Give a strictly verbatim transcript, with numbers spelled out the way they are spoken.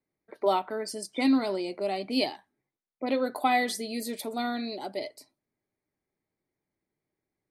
blockers is generally a good idea, but it requires the user to learn a bit.